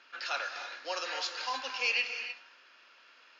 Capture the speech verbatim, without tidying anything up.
Cutter, one of the most complicated